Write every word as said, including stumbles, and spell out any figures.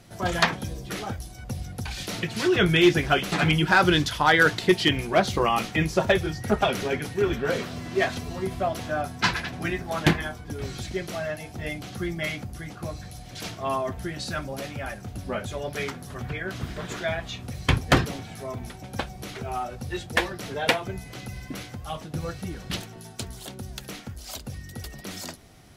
fight actions you like. It's really amazing how, you, I mean, you have an entire kitchen restaurant inside this truck. Like, it's really great. Yes, we felt uh, we didn't want to have to skimp on anything, pre-made, pre-cook, uh, or pre-assemble any item. Right. It's all made from here, from scratch. It goes from uh, this board to that oven, out the door to you.